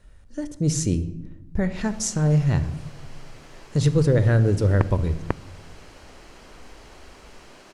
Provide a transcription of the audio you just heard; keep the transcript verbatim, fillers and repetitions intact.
Let me see. Perhaps I have. And she put her hand into her pocket.